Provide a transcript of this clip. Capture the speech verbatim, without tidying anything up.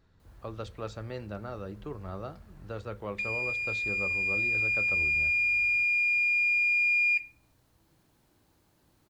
El desplaçament d'anada i tornada des de qualsevol estació de Rodalies de Catalunya.